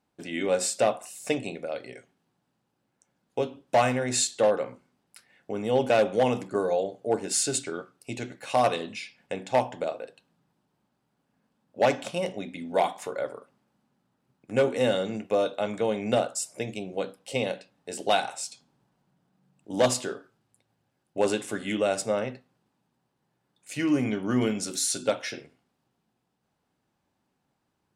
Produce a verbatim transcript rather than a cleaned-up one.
with you, I stopped thinking about you. What binary stardom? When the old guy wanted the girl, or his sister, he took a cottage and talked about it. Why can't we be rock forever? No end, but I'm going nuts thinking what can't is last. Luster. Was it for you last night? Fueling the ruins of seduction.